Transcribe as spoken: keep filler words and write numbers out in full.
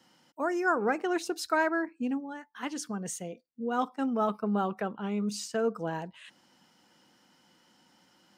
or you're a regular subscriber, you know what? I just want to say welcome, welcome, welcome. I am so glad